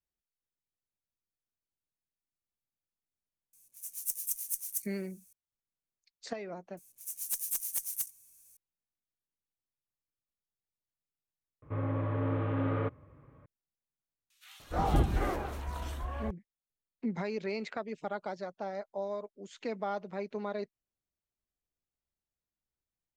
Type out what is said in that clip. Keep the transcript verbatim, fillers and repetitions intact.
हुँ, सही बात है। भाई रेंज का भी फर्क आ जाता है और उसके बाद भाई तुम्हारे